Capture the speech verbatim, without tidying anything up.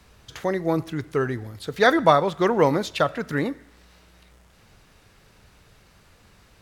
twenty-one through thirty-one. So if you have your Bibles, go to Romans chapter three.